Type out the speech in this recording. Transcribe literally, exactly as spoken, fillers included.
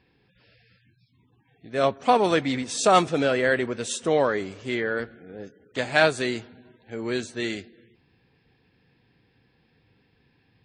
There'll probably be some familiarity with the story here. Gehazi, who is the